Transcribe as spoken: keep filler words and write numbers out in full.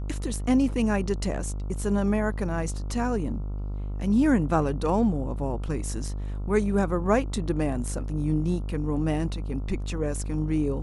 If there's anything I detest, it's an Americanized Italian. And here in Valedolmo, of all places, where you have a right to demand something unique and romantic and picturesque and real,